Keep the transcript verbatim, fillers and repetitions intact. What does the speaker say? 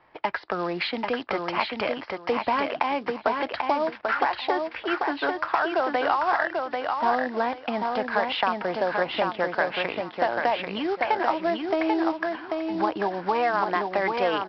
Expiration date detected. They bag eggs like the twelve precious pieces of cargo they are. So let Instacart shoppers overthink your groceries so that you can overthink what you'll wear on that third date.